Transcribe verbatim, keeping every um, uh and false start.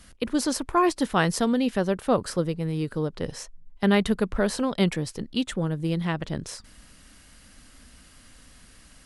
It was a surprise to find so many feathered folks living in the eucalyptus, and I took a personal interest in each one of the inhabitants.